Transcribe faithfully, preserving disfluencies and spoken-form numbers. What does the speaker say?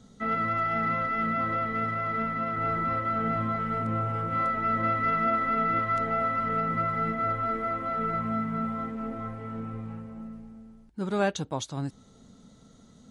Dobroveče, poštovani.